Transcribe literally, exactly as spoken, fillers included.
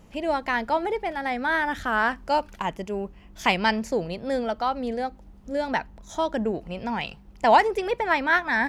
ให้ดูอาการก็ไม่ได้เป็นอะไรมากนะคะก็อาจจะดูไขมันสูงนิดนึงแล้วก็มีเรื่องเรื่องแบบข้อกระดูกนิดหน่อยแต่ว่าจริงๆไม่เป็นไรมากนะ